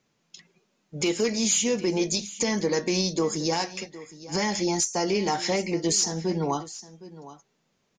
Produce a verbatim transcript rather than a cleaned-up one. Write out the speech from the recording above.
Des religieux bénédictins de l'abbaye d'Aurillac vinrent y installer la règle de saint Benoît.